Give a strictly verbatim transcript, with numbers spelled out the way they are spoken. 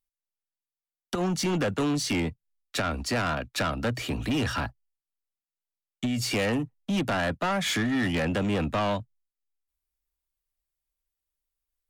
东京的东西涨价涨得挺厉害。以前一百八十日元的面包，